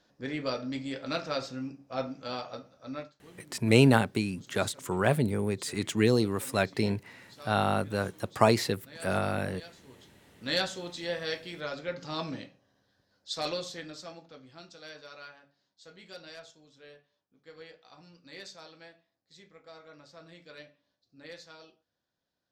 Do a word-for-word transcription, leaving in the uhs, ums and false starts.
It may not be just for revenue. It's it's really reflecting uh, the the price of. Uh,